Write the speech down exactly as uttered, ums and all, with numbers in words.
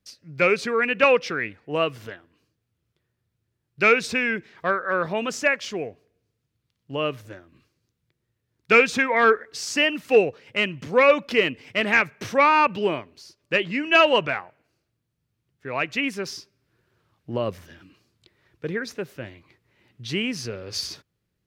those who are in adultery, love them. Those who are, are homosexual, love them. Those who are sinful and broken and have problems that you know about, if you're like Jesus, love them. But here's the thing. Jesus